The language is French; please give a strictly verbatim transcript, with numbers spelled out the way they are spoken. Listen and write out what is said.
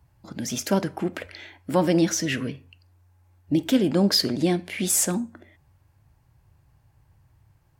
Nos histoires de couple vont venir se jouer. Mais quel est donc ce lien puissant